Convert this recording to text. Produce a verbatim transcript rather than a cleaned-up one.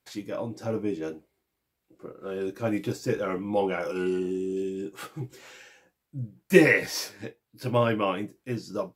you get on television, uh, kind of just sit there and mong out. This, to my mind, is the